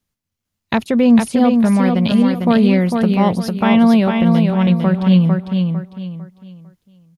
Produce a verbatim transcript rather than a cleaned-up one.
After being After sealed being for more than eighty-four years, the vault was finally opened in twenty fourteen.